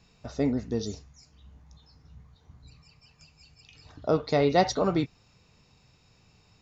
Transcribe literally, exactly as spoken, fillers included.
My finger's busy. Okay, that's going to be